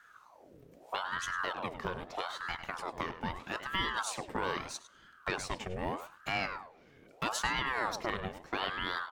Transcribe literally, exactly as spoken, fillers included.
I was trying to cut it last week and forget both at the very surprise. Got such a move? Oh. It's either I was kind of crying.